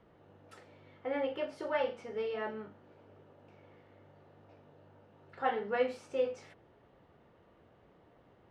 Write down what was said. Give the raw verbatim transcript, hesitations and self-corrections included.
And then it gives away to the um, kind of roasted